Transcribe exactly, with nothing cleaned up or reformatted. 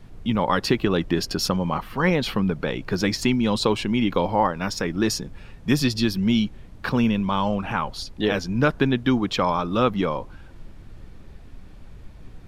you know, articulate this to some of my friends from the Bay, because they see me on social media go hard, and I say, listen, this is just me cleaning my own house. Yeah. It has nothing to do with y'all. I love y'all.